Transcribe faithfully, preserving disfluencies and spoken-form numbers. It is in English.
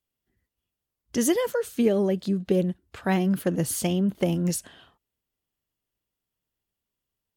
Does it ever feel like you've been praying for the same things